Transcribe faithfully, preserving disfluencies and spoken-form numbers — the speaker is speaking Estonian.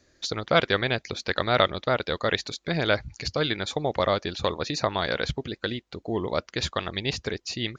alustanud väärteomenetlust ega määranud väärteokaristust mehele, kes Tallinnas homoparaadil solvas Isamaa ja Res Publica Liitu kuuluvat keskkonnaministrit Siim